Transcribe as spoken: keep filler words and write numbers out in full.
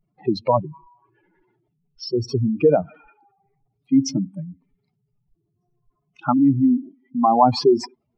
his body. Says to him, get up, eat something. How many of you, my wife says,